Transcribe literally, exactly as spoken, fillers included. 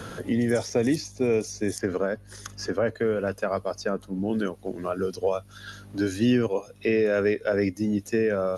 Universaliste, c'est, c'est vrai. C'est vrai que la Terre appartient à tout le monde et qu'on a le droit de vivre et avec, avec dignité euh,